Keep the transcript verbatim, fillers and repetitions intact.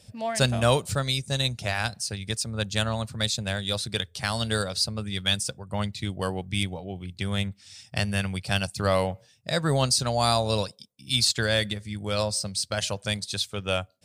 More it's info. a note from Ethan and Kat, so you get some of the general information there. You also get a calendar of some of the events that we're going to, where we'll be, what we'll be doing, and then we kind of throw every once in a while a little Easter egg, if you will, some special things just for the